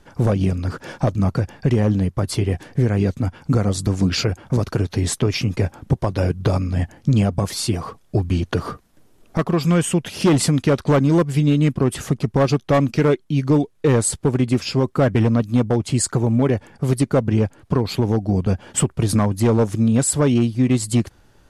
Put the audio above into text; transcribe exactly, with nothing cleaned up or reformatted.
военных. Однако реальные потери, вероятно, гораздо выше. В открытые источники попадают данные не обо всех убитых. Окружной суд Хельсинки отклонил обвинение против экипажа танкера «Игл-С», повредившего кабели на дне Балтийского моря в декабре прошлого года. Суд признал дело вне своей юрисдикции.